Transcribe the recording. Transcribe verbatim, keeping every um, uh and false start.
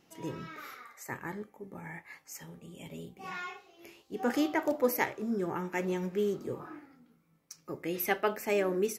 Muslim sa Al-Khobar, Saudi Arabia. Ipakita ko po sa inyo ang kanyang video. Okay, sa pagsayaw mismo.